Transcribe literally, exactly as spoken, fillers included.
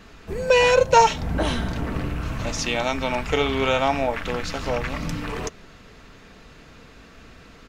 Merda! Eh sì, tanto non credo durerà molto questa cosa.